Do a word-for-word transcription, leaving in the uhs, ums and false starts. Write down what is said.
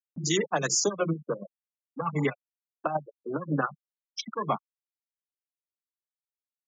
dédié à la sœur de l'auteur, Maria Pavlovna Tchikova.